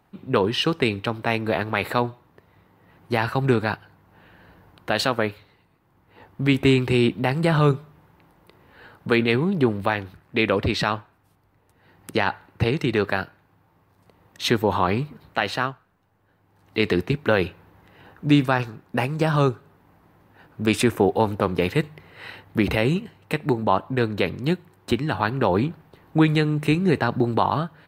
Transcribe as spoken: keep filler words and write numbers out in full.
đổi số tiền trong tay người ăn mày không? Dạ không được ạ. Tại sao vậy? Vì tiền thì đáng giá hơn. Vậy nếu dùng vàng để đổi thì sao? Dạ thế thì được ạ. Sư phụ hỏi tại sao? Đệ tử tiếp lời: vì vàng đáng giá hơn. Vị sư phụ ôm tồn giải thích: vì thế cách buông bỏ đơn giản nhất chính là hoán đổi. Nguyên nhân khiến người ta buông bỏ